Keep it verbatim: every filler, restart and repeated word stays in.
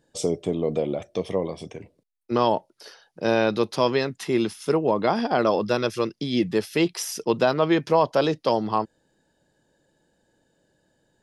sig till och det är lätt att förhålla sig till. Ja, då tar vi en till fråga här då, och den är från Idefix och den har vi pratat lite om. Han